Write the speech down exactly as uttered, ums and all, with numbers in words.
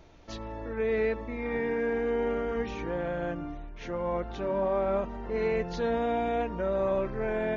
retribution, short toil, eternal rest.